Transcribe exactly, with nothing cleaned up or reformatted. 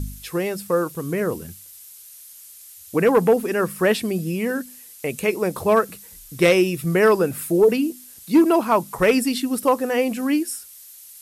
transferred from Maryland. When they were both in their freshman year and Caitlin Clark gave Maryland forty, do you know how crazy she was talking to Angel Reese?